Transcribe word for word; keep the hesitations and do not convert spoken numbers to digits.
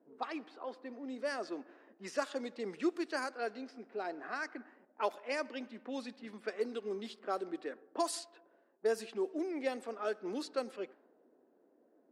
Vibes aus dem Universum. Die Sache mit dem Jupiter hat allerdings einen kleinen Haken. Auch er bringt die positiven Veränderungen nicht gerade mit der Post. Wer sich nur ungern von alten Mustern